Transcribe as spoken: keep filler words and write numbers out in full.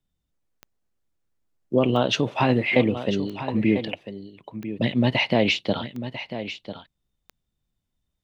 والله شوف، هذا الحلو في الكمبيوتر، ما ما تحتاج اشتراك.